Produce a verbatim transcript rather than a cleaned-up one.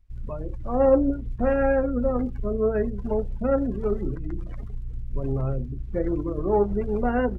By honest parents and raised most tenderly, when I became a roving lad,